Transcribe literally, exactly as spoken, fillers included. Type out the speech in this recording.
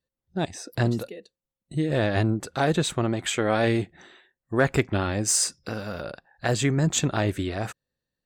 Nice. And which is good. Yeah, and I just want to make sure I recognize, uh, as you mention I V F,